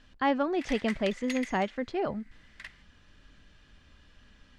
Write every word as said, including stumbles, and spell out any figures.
I've only taken places inside for two.